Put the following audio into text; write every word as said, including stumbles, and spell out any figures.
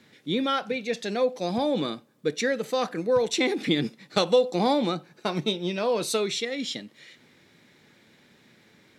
You might be just an Oklahoma, but you're the fucking world champion of Oklahoma. I mean, you know, association.